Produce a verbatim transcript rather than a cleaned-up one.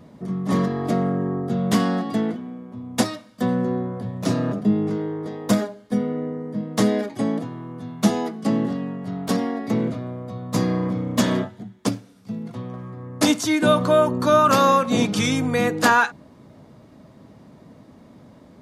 一度心に決めた